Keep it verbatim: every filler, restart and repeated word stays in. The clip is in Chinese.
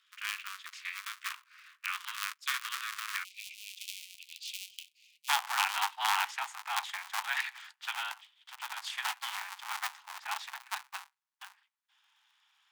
然后去填一个表，然后呢，最后呢，大家可以一起去。要不然的话，下次大选就会这个这个去了议员就会被投下去。